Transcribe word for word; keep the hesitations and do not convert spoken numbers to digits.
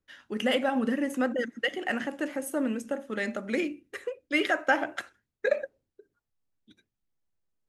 وتلاقي بقى مدرس ماده يروح داخل: انا خدت الحصه من مستر فلان. طب ليه؟ ليه خدتها؟